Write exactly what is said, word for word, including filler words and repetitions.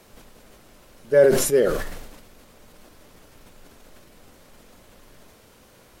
that it's there.